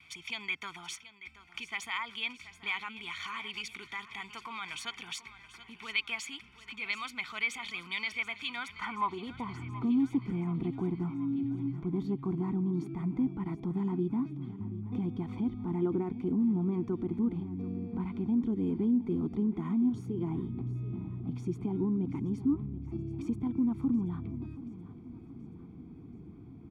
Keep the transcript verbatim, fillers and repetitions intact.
posición de todos. Quizás a alguien le hagan viajar y disfrutar tanto como a nosotros. Y puede que así llevemos mejor esas reuniones de vecinos tan moviditas. ¿Cómo se crea un recuerdo? ¿Puedes recordar un instante para toda la vida? ¿Qué hay que hacer para lograr que un momento perdure? Para que dentro de veinte o treinta años siga ahí. ¿Existe algún mecanismo? ¿Existe alguna fórmula?